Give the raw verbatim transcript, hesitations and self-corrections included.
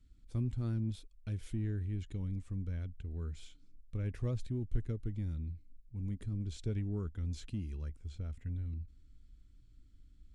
Sometimes I fear he is going from bad to worse, but I trust he will pick up again when we come to steady work on ski like this afternoon.